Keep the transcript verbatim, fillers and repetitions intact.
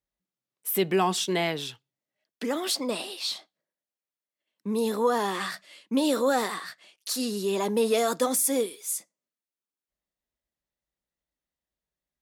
C'est Blanche-Neige. Blanche-Neige. Miroir, miroir, qui est la meilleure danseuse?